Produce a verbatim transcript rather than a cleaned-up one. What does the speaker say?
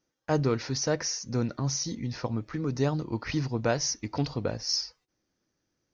Adolphe Sax donne ainsi une forme plus moderne aux cuivres basse et contrebasse.